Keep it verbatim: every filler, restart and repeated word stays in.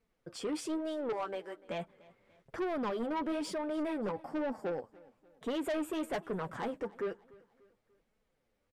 中心任務をめぐって、党のイノベーション理念の広報、経済政策の改革、